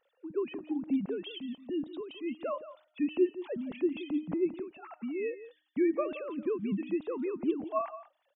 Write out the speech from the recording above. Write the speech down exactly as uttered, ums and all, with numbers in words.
都是腹地的十四所学校，只是排名顺序略有差别。因为报上证明的学校没有变化，